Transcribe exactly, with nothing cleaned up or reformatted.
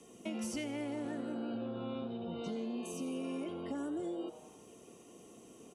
Didn't see it coming.